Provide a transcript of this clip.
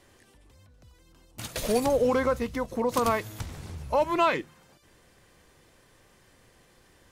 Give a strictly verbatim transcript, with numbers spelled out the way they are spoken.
この俺が敵を殺さない。危ない。